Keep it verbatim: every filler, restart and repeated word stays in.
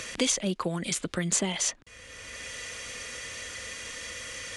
This acorn is the princess.